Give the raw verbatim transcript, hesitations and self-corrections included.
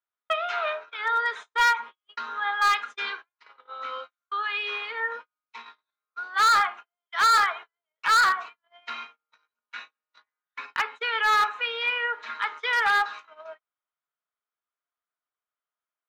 feel the same. Would like to go for you. Like I, I, I do it all for you. I do it all for you.